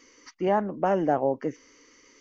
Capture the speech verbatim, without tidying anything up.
guztian ba al dago kezka?